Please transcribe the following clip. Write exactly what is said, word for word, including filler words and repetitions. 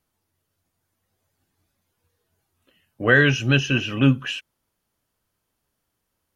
Where's Missus Luke's?